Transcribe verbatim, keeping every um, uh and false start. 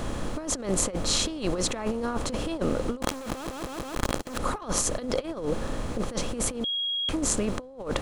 Rosamond said she was dragging after him, looking above and cross and ill, and that he seemed intensely bored.